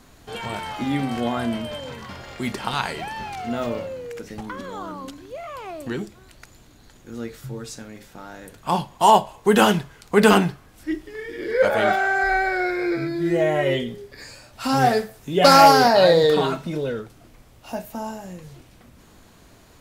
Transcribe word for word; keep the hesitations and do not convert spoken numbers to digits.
What? You won. We tied. No, but then you won. Yay. Really? It was like four seventy-five. Oh, oh, we're done. We're done. I think. Yay. High five. Yay, I'm popular. High five.